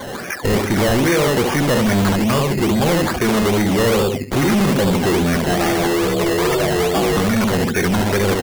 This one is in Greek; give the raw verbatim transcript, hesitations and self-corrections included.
Στη Γαλλία, όπως είπαμε, ανακοινώθηκε μόλις πριν από λίγη ώρα ότι πλήρωνε τα νυχτερινά. Αυτό είναι το νυχτερινό